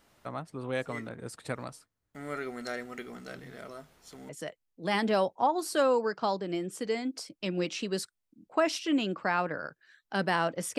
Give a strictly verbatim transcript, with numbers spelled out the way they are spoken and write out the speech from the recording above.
más, los voy a sí. escuchar más. Muy recomendable, muy recomendable, la verdad. Somos... Lando also recalled an incident in which he was questioning Crowder about a